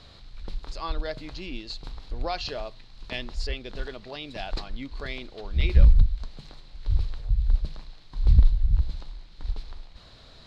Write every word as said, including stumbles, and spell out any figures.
on refugees, Russia, and saying that they're going to blame that on Ukraine or NATO.